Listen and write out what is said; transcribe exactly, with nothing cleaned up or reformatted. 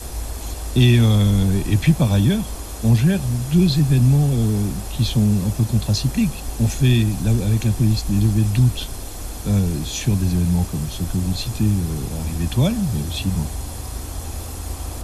Et, euh, et puis par ailleurs, on gère deux événements euh, qui sont un peu contracycliques. On fait, là, avec la police, des levées de doute euh, sur des événements comme ceux que vous citez, euh, Henri Vétoile, mais aussi dans